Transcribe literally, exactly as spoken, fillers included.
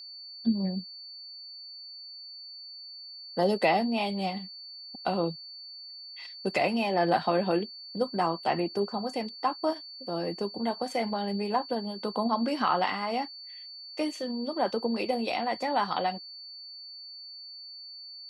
Ừm. Để tui kể em nghe nha. Ừ. Tui kể nghe là là hồi hồi lúc lúc đầu tại vì tui không có xem TikTok á, rồi tui cũng đâu có xem Quang Linh Vlog cho nên tui cũng hổng biết họ là ai á. Cái xong lúc đầu tui cũng nghĩ đơn giản là chắc là họ làm